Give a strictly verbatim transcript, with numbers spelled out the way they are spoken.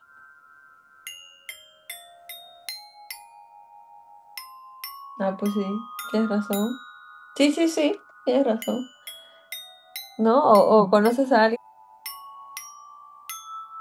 Ah, pues sí, tienes razón. Sí, sí, sí, tienes razón. ¿No? O, o conoces a alguien